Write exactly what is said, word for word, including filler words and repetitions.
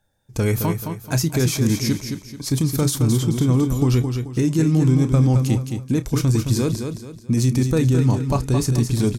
Tarifin, ainsi que la chaîne YouTube, c'est une façon de soutenir le projet et également de ne pas manquer les prochains épisodes. N'hésitez pas également à partager cet épisode.